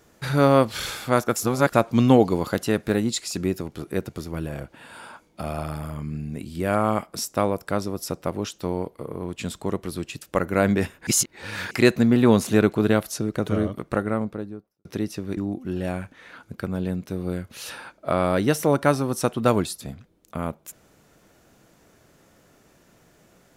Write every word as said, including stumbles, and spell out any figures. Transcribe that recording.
Э, Отказываться от многого, хотя я периодически себе этого, это позволяю. Ам, Я стал отказываться от того, что э, очень скоро прозвучит в программе «Секрет на миллион» с Лерой Кудрявцевой, которая Так. программа пройдет третьего июля на канале эн тэ вэ. А, Я стал отказываться от удовольствия, от